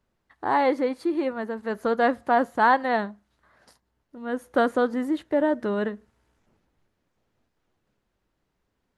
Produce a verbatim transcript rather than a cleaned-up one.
Ai, a gente ri, mas a pessoa deve passar, né? Uma situação desesperadora.